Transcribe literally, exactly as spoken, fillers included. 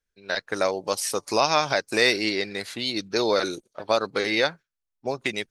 انك لو بصيت لها هتلاقي ان في دول غربية ممكن